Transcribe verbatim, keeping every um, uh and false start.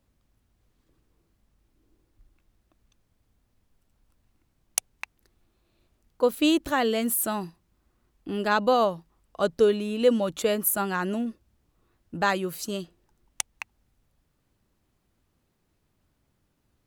Kofitra lensang ngabo otoli lemotuẹ nsang anu bayofien.